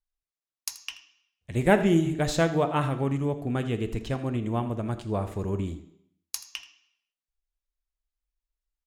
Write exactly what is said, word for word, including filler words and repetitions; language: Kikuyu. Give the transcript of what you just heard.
Rigathi Gachagua ahagũrirwo kumagia gĩtĩ kĩa mũnini wa mũthamaki wa bũrũri.